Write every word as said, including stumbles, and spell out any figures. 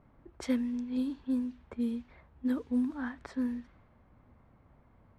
Cem nih hin ti na um ahcun.